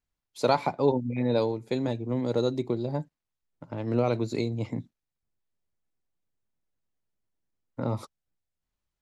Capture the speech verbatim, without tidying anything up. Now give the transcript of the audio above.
بصراحة حقهم يعني، لو الفيلم هيجيب لهم الإيرادات دي كلها هيعملوه على جزئين يعني. اه.